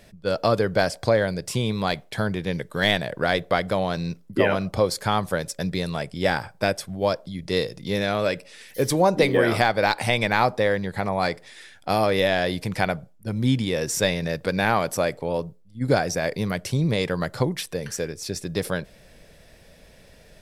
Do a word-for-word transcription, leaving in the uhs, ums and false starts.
the other best player on the team like turned it into granite, right? By going going yeah. post conference and being like, yeah, that's what you did. You know, like it's one thing yeah. where you have it hanging out there and you're kind of like, oh yeah, you can kind of, the media is saying it, but now it's like, well, you guys, you know, my teammate or my coach thinks that it's just a different.